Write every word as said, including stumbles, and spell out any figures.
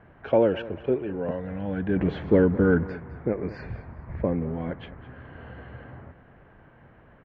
colors completely wrong, and all I did was flare birds. That was fun to watch.